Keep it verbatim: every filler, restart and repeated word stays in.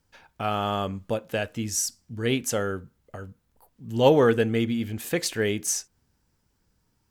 um, but that these rates are are lower than maybe even fixed rates.